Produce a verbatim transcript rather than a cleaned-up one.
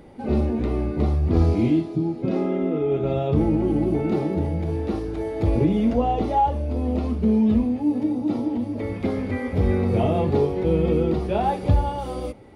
Itu perahu riwayatku dulu, kamu terjaga.